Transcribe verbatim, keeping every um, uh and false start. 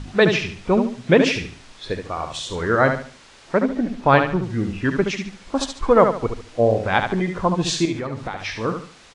Mention, don't mention, said Bob Sawyer. I've rather been fine for room here, but you must put up with all that when you come to see a young bachelor.